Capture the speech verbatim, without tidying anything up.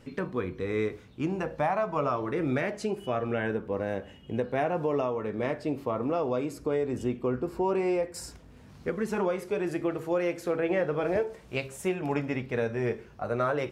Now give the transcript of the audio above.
கிட்ட போயிட்டு இந்த பேராபோலாவுடைய மேட்சிங் ஃபார்முலா எழுத போகிறேன். இந்த பேராபோலாவுடைய matching formula Y square is equal to four A X. எப்படி sir why square is equal to four A X சொல்கிறீங்க? இதை பாருங்கள், எக்ஸில் முடிந்திருக்கிறது, அதனால்